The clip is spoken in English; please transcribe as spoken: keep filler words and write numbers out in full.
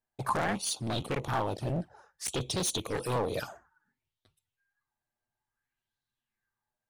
Across Micropolitan Statistical Area.